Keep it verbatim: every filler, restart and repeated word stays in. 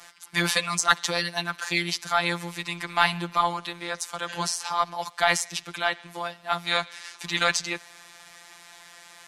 Wir befinden uns aktuell in einer Predigtreihe, wo wir den Gemeindebau, den wir jetzt vor der Brust haben, auch geistlich begleiten wollen. Ja, wir, für die Leute, die jetzt